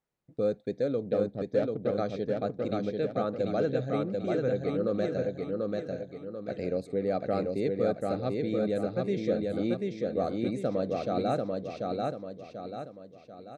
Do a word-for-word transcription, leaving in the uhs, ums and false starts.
Perth වෙත lockdown තත්ත්වයක් ප්‍රකාශයට පත් කිරීමට ප්‍රාන්ත බලධාරීන් පියවරගෙන නොමැත. බටහිර ඕස්ට්‍රේලියා ප්‍රාන්තයේ පර්ත් සහ පීන් යන ප්‍රදේශයන්හි රාත්‍රී සමාජ ශාලා සමාජ ශාලා සමාජ ශාලා